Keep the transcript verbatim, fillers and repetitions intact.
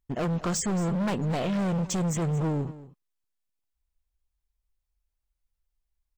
ông có xu hướng mạnh mẽ hơn trên giường ngủ.